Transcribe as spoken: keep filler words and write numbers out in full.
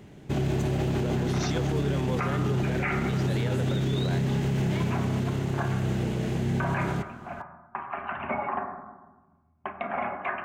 La posició podrà mostrar-nos un càrrec ministerial de perfil baix.